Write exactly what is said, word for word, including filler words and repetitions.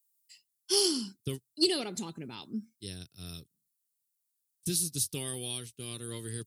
the, you know what I'm talking about. Yeah. Uh, this is the Star Wars daughter over here